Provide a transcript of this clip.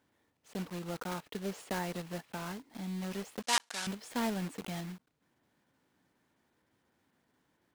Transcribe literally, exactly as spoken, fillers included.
Simply look off to the side of the thought and notice the background of silence again.